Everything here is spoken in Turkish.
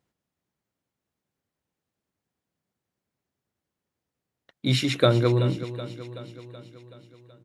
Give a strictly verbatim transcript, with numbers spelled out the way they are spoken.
İş iş kanka bunun.